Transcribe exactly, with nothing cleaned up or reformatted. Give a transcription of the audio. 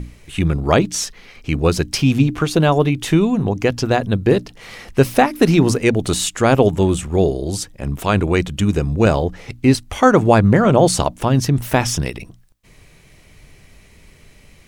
human rights. He was a T V personality too, and we'll get to that in a bit. The fact that he was able to straddle those roles and find a way to do them well is part of why Marin Alsop finds him fascinating.